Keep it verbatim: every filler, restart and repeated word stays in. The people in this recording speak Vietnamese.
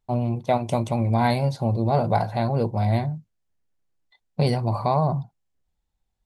trong trong trong trong ngày mai á, xong rồi tôi báo là ba tháng cũng được mà, có gì đâu mà khó.